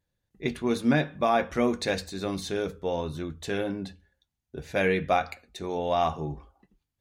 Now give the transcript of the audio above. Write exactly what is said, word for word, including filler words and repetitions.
It was met by protesters on surfboards who turned the ferry back to Oahu.